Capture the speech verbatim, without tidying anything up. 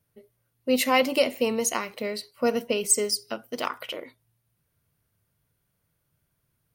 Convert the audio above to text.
We tried to get famous actors for the faces of the Doctor.